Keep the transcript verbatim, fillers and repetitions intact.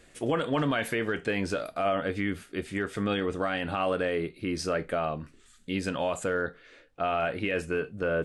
One one of my favorite things, uh, if you if you're familiar with Ryan Holiday, he's like um, he's an author. Uh, he has the the